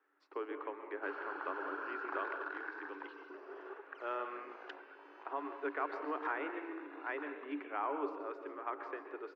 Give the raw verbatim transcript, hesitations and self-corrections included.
toll willkommen geheißen haben. Da nochmal einen riesen Dank an die, die berichten. Ähm, haben, da gab es nur einen, einen Weg raus aus dem Hack Center, das